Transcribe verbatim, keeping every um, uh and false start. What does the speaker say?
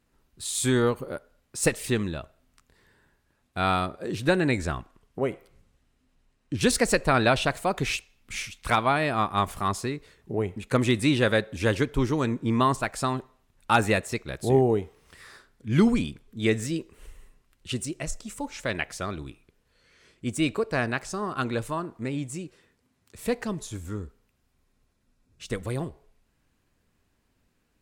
sur euh, cette film-là. Euh, je donne un exemple. Oui. Jusqu'à ce temps-là, chaque fois que je, je travaille en, en français, oui. comme j'ai dit, j'avais, j'ajoute toujours un immense accent asiatique là-dessus. Oui, oui. Louis, il a dit, j'ai dit, est-ce qu'il faut que je fasse un accent, Louis? Il dit, écoute, t'as un accent anglophone, mais il dit, fais comme tu veux. J'étais, voyons.